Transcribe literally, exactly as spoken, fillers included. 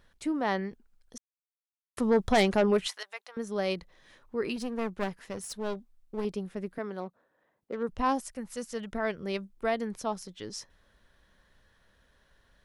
Two men, the plank on which the victim is laid, were eating their breakfast while waiting for the criminal. Their repast consisted apparently of bread and sausages.